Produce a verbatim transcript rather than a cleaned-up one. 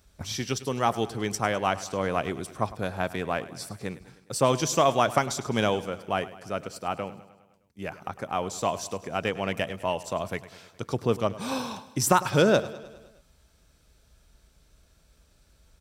She just unravelled her entire life story, like it was proper heavy, like it's fucking. So I was just sort of like, thanks for coming over, like, because I just, I don't, yeah, I, I was sort of stuck. I didn't want to get involved, sort of thing. The couple have gone, oh, is that her?